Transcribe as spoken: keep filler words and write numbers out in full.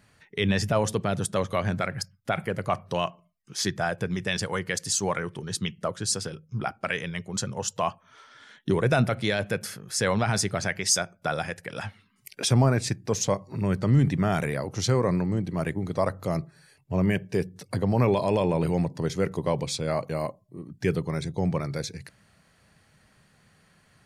ennen sitä ostopäätöstä olisi kauhean tärkeää katsoa sitä, että miten se oikeasti suoriutuu niissä mittauksissa se läppäri ennen kuin sen ostaa. Juuri tämän takia, että se on vähän sikasäkissä tällä hetkellä. Sä mainitsit tuossa noita myyntimääriä. Onko se seurannut myyntimääriä kuinka tarkkaan? Mä olen miettinyt, että aika monella alalla oli huomattavissa verkkokaupassa ja, ja tietokoneissa ja komponenteissa ehkä